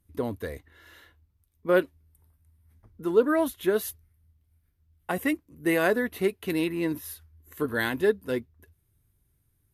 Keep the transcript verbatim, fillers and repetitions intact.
don't they? But the Liberals just, I think they either take Canadians for granted, like